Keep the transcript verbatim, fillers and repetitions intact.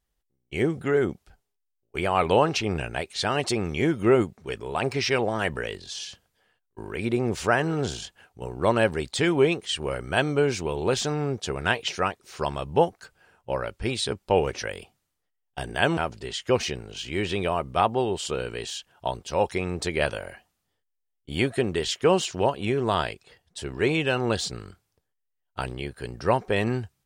New group. We are launching an exciting new group with Lancashire Libraries. Reading Friends will run every two weeks where members will listen to an extract from a book or a piece of poetry, and then have discussions using our Babbel service on Talking Together. You can discuss what you like to read and listen, and you can drop in